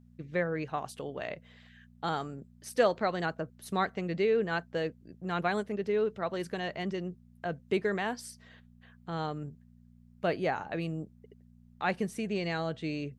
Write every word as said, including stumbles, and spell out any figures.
very hostile way. Um, still probably not the smart thing to do, not the nonviolent thing to do. It probably is going to end in a bigger mess. Um, but yeah, I mean, I can see the analogy